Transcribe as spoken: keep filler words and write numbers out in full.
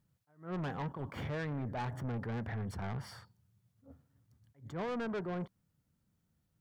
I remember my uncle carrying me back to my grandparents' house. I don't remember going to